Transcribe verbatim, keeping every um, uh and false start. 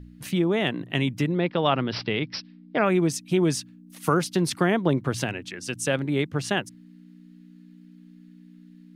few in, and he didn't make a lot of mistakes. You know, he was he was first in scrambling percentages at seventy-eight percent.